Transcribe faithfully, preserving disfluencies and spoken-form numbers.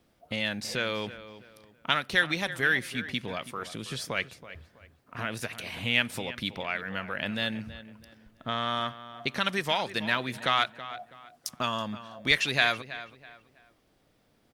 And so, I don't care. We had very few people at first. It was just like, it was like a handful of people, I remember. And then uh, it kind of evolved. And now we've got, um, we actually have